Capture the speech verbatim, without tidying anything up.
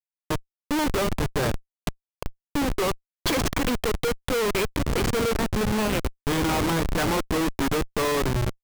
C'è scritto dottore, e se lo dici noi. Eh no, ma siamo tutti dottori.